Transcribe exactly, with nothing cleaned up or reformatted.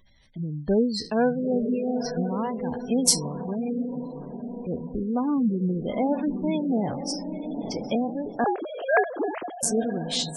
And in those earlier years when I got into a ring, it belonged to me to everything else, to every other consideration.